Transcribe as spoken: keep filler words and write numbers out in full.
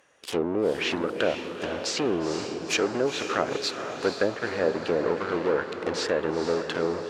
Came near, she looked up, seeing me, showed no surprise, but bent her head again over her work and said in a low tone,